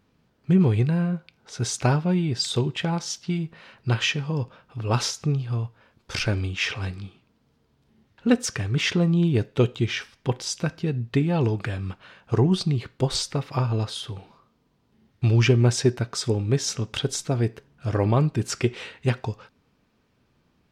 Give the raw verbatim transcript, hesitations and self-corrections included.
Mimo jiné se stávají součástí našeho vlastního přemýšlení. Lidské myšlení je totiž v podstatě dialogem různých postav a hlasů. Můžeme si tak svou mysl představit romanticky jako